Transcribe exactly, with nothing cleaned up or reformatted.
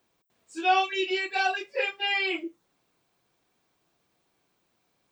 Snow Meteor Galaxy Chimney!